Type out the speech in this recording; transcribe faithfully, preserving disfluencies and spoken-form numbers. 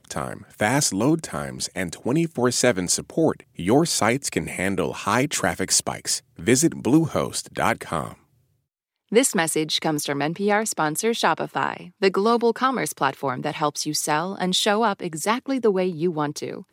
time, fast load times, and twenty-four seven support, your sites can handle high traffic spikes. Visit Bluehost dot com. This message comes from N P R sponsor Shopify, the global commerce platform that helps you sell and show up exactly the way you want to.